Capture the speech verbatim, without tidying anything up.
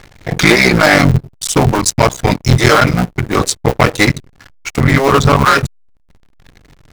Оклеенная, собран смартфон идеально, придется попотеть, чтобы его разобрать.